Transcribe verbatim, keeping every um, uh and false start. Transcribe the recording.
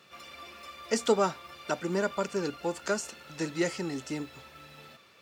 Esto va, la primera parte del podcast del viaje en el tiempo.